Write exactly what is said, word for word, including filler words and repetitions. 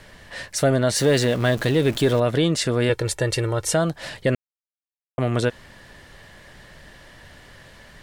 С вами на связи моя коллега Кира Лаврентьева, я Константин Мацан. Я